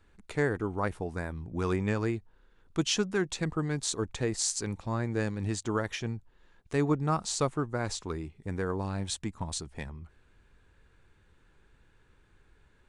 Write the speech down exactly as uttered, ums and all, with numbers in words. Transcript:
care to rifle them willy-nilly, but should their temperaments or tastes incline them in his direction, they would not suffer vastly in their lives because of him.